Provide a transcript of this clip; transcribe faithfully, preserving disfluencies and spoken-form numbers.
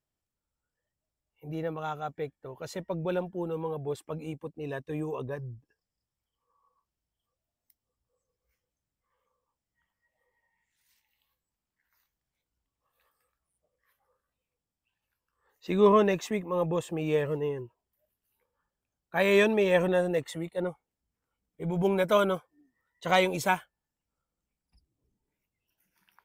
Hindi na makakaapekto kasi 'pag walang puno mga boss, pag-ipot nila tuyo agad. Siguro next week mga boss, may yero na yan. Kaya yun, may yero na next week, ano? Ibubong na to, ano? Tsaka yung isa.